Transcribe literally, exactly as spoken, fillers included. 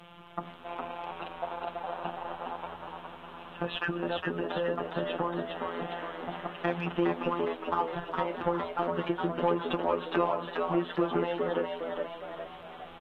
Screwed up in the bed, touch one. Every day points, out the high points, out the different points towards God. This was made at us.